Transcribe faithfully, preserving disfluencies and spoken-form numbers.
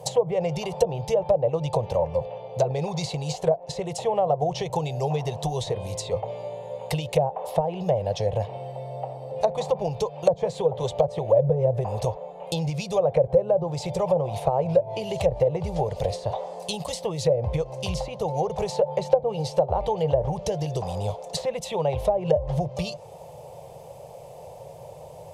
sovviene direttamente al pannello di controllo. Dal menu di sinistra seleziona la voce con il nome del tuo servizio. Clicca File Manager. A questo punto l'accesso al tuo spazio web è avvenuto. Individua la cartella dove si trovano i file e le cartelle di WordPress. In questo esempio, il sito WordPress è stato installato nella root del dominio. Seleziona il file W P